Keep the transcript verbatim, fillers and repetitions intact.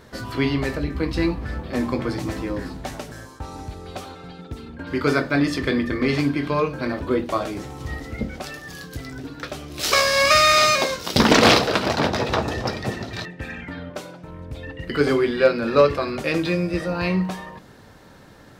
three D metallic printing and composite materials. Because at Nallis you can meet amazing people and have great parties. Because you will learn a lot on engine design,